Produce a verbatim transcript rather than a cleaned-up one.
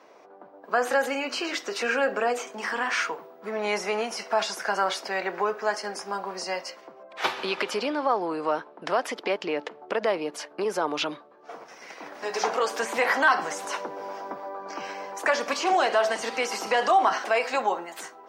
Вас разве не учили, что чужое брать нехорошо? Вы меня извините, Паша сказал, что я любое полотенце могу взять. Екатерина Валуева, двадцать пять лет, продавец, не замужем. Но это же просто сверхнаглость. Скажи, почему я должна терпеть у себя дома твоих любовниц?